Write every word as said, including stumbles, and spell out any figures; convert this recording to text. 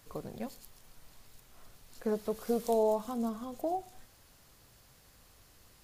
있거든요. 그래서 또 그거 하나 하고